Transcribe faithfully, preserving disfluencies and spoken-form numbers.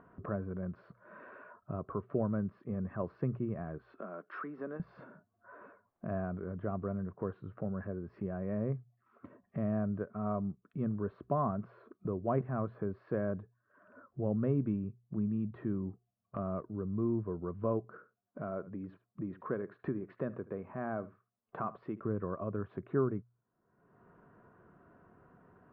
the president's uh, performance in Helsinki as uh, treasonous. And uh, John Brennan, of course, is former head of the C I A. And um, in response, the White House has said, well, maybe we need to uh, remove or revoke uh, these these critics to the extent that they have top secret or other security